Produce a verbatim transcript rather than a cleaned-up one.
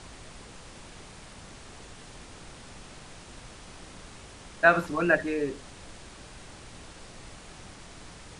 لا بس بقول لك ايه،